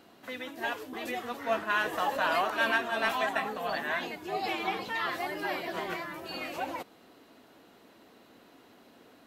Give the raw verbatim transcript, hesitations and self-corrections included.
พี่วิทย์ครับพี่วิทย์รบกวนพาสาวๆน่ารักน่ารักไปแต่งตัวหน่อยฮะ